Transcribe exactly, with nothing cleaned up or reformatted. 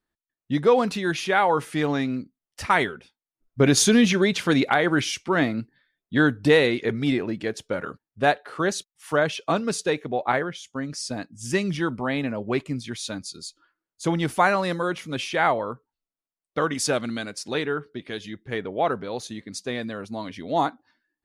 You go into your shower feeling tired, but as soon as you reach for the Irish Spring, your day immediately gets better. That crisp, fresh, unmistakable Irish Spring scent zings your brain and awakens your senses. So when you finally emerge from the shower, thirty-seven minutes later, because you pay the water bill so you can stay in there as long as you want,